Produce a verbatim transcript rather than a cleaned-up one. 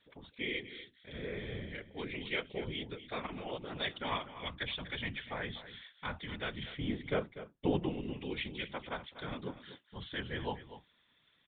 porque é, hoje em dia a corrida está na moda, né? Que é uma, uma questão que a gente faz, a atividade física, todo mundo hoje em dia está praticando. Você vê logo